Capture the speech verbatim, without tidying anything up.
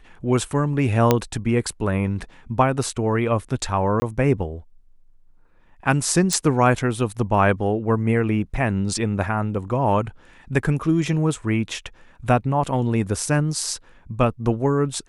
was firmly held to be explained by the story of the Tower of Babel. And since the writers of the Bible were merely pens in the hand of God, the conclusion was reached that not only the sense, but the words